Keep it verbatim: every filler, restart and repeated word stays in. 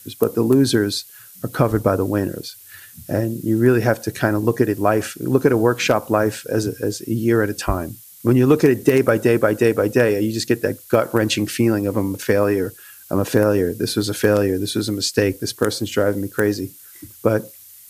but the losers are covered by the winners. And you really have to kind of look at it life, look at a workshop life as a, as a year at a time. When you look at it day by day by day by day, you just get that gut-wrenching feeling of I'm a failure, I'm a failure, this was a failure, this was a mistake, this person's driving me crazy. But